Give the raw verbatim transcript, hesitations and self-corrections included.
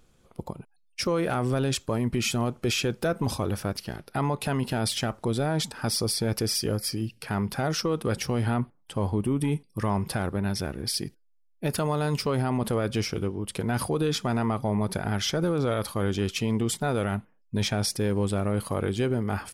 بکنه. چوی اولش با این پیشنهاد به شدت مخالفت کرد، اما کمی که از چپ گذشت حساسیت سیاسی کمتر شد و چوی هم تا حدودی رامتر به نظر رسید. احتمالاً چوی هم متوجه شده بود که نه خودش و نه مقامات ارشد وزارت خارجه چین دوست ندارن نشست وزرای خارجه به محو